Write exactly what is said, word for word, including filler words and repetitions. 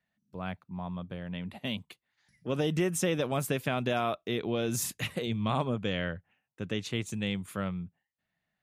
black mama bear named Hank. Well, they did say that once they found out it was a mama bear, that they changed the name from